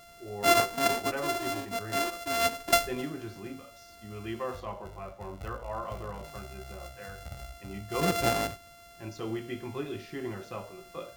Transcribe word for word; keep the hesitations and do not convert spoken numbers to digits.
or whatever you can dream of, then you would just leave us. You would leave our software platform. There are other alternatives out there, and you'd go with them. And so we'd be completely shooting ourselves in the foot.